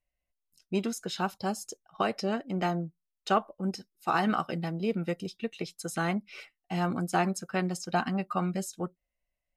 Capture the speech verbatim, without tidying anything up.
wie du es geschafft hast, heute in deinem Job und vor allem auch in deinem Leben wirklich glücklich zu sein ähm, und sagen zu können, dass du da angekommen bist, wo